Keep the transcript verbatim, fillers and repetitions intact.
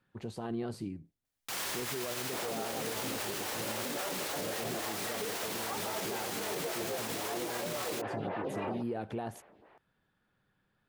muchos años y eso igualmente te va a dar una situación, es una pizzería clásica.